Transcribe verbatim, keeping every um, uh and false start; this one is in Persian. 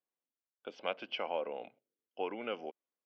قسمت چهارم، قرون وسطی.